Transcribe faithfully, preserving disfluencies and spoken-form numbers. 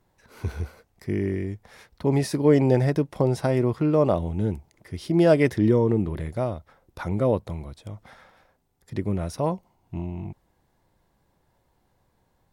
그 톰이 쓰고 있는 헤드폰 사이로 흘러나오는 그 희미하게 들려오는 노래가 반가웠던 거죠. 그리고 나서 음,